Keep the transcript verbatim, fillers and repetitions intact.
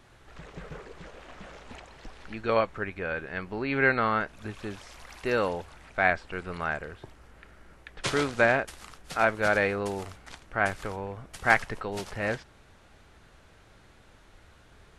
you go up pretty good. And believe it or not, this is still faster than ladders. To prove that, I've got a little practical practical test.